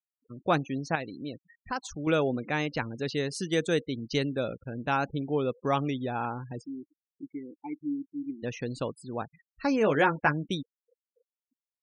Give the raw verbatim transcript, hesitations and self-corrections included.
冠军赛里面，他除了我们刚才讲的这些世界最顶尖的，可能大家听过的 Brownlee 啊，还是一些 I T U 知名的选手之外，他也有让当地